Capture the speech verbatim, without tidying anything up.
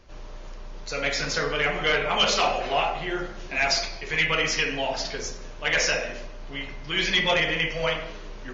Does that make sense to everybody? I'm going to go ahead, I'm going to stop a lot here and ask if anybody's getting lost, because like I said, if we lose anybody at any point,